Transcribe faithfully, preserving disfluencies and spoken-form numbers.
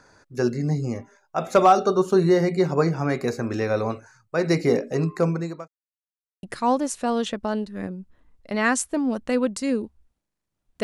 जल्दी नहीं है। अब सवाल तो दोस्तों ये है कि भाई हमें कैसे मिलेगा लोन। भाई देखिए इन कंपनी के पास He called his fellowship unto him and asked them what they would do.